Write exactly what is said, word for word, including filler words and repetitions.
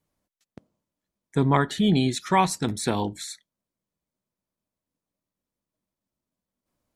The Martinis cross themselves.